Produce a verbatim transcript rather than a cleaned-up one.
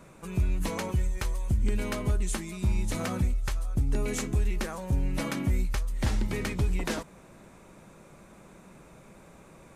For me, you know my body sweet, honey. The way she put it down on me, baby boogie down.